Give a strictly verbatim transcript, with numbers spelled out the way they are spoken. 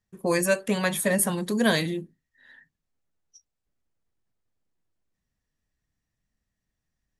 coisa tem uma diferença muito grande.